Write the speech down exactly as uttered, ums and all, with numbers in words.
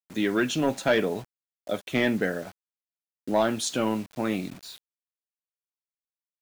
The original title of Canberra, Limestone Plains.